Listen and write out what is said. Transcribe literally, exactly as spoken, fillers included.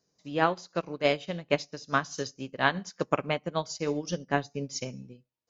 vials que rodegen aquestes masses d'hidrants que permeten el seu ús en cas d'incendi.